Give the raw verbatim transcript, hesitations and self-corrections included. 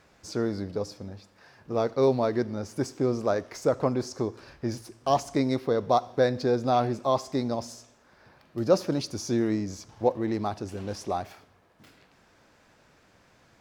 series we've just finished. Like, oh my goodness, this feels like secondary school. He's asking if we're backbenchers. Now he's asking us. We just finished the series, What Really Matters in This Life.